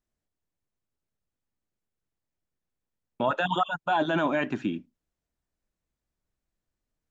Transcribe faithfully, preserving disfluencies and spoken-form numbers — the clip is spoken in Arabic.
ما هو ده الغلط بقى اللي انا وقعت فيه.